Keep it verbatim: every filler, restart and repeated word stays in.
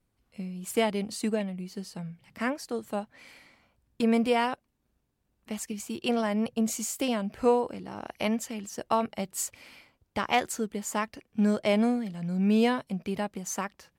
øh, især den psykoanalyse, som Lacan stod for, jamen det er, hvad skal vi sige, en eller anden insisteren på, eller antagelse om, at der altid bliver sagt noget andet, eller noget mere, end det, der bliver sagt